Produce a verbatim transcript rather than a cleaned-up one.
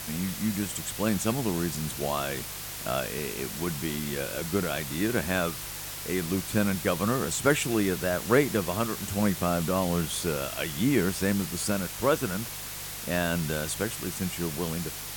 I mean, you, you just explained some of the reasons why uh, it, it would be a good idea to have a lieutenant governor, especially at that rate of one hundred twenty-five dollars uh, a year, same as the Senate president, and uh, especially since you're willing to